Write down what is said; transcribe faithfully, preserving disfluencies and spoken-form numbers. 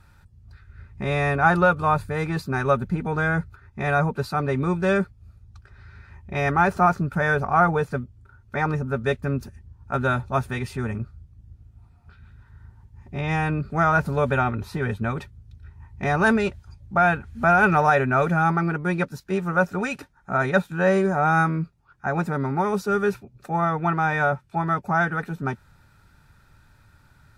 And I love Las Vegas, and I love the people there, and I hope to someday move there. And my thoughts and prayers are with the families of the victims of the Las Vegas shooting. And, well, that's a little bit on a serious note. And let me, but but on a lighter note, um, I'm going to bring you up to speed for the rest of the week. Uh, yesterday, um, I went to a memorial service for one of my uh, former choir directors. My